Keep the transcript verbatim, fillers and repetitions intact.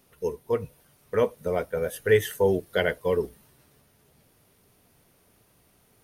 Orkhon, prop de la que després fou Karakorum.